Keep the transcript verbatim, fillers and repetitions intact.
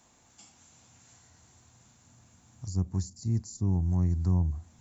запусти цу мой дом